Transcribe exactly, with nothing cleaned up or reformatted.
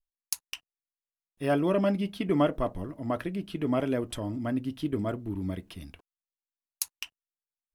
E aluora manigi kido mar purple omakre gi kido mar lew tong' manigi kido mar buru mar kendo.